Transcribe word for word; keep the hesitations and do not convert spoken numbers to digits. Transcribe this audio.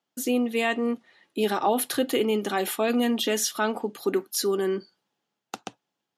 gesehen werden ihre Auftritte in den drei folgenden Jazz Franco-Produktionen.